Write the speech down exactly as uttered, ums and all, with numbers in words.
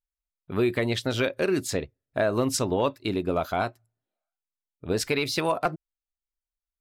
Вы, конечно же, рыцарь, э, Ланселот или Галахад. Вы, скорее всего, од...